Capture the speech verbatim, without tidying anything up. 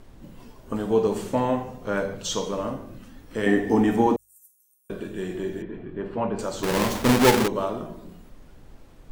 au niveau du fonds euh, souverain et au niveau des, des, des, des fonds des assurances, au niveau global,